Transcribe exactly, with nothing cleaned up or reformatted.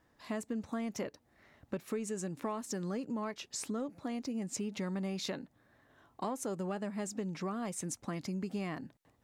has been planted, but freezes and frost in late March slowed planting and seed germination. Also, the weather has been dry since planting began.